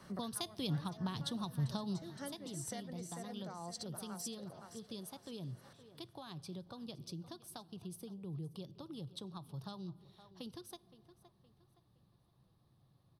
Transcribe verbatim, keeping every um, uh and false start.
gồm xét tuyển học bạ trung học phổ thông, xét điểm thi đánh giá năng lực, tuyển sinh riêng, ưu tiên xét tuyển. Kết quả chỉ được công nhận chính thức sau khi thí sinh đủ điều kiện tốt nghiệp trung học phổ thông. Hình thức xét